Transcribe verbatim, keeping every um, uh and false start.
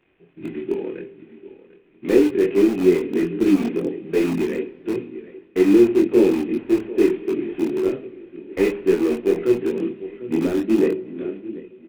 di vigore, mentre che egli è nel primo ben diretto e nel secondo se stesso misura, esser non può cagione di mal diletto.